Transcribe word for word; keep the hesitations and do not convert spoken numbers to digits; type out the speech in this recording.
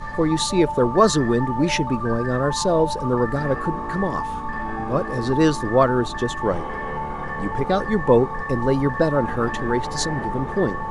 For you see, if there was a wind, we should be going on ourselves, and the regatta couldn't come off. But as it is, the water is just right. You pick out your boat and lay your bet on her to race to some given point.